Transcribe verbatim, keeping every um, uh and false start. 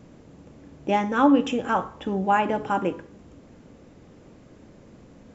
they are now reaching out to wider public